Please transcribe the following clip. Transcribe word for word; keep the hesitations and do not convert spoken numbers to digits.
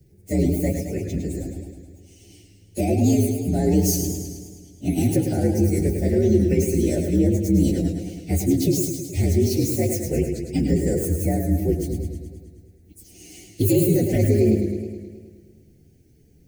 thirty-six plagiarism. Thaddeus Valeschi, an anthropologist at the Federal University of Rio de Janeiro, has researched, has researched sex work in Brazil since two thousand fourteen. He says the president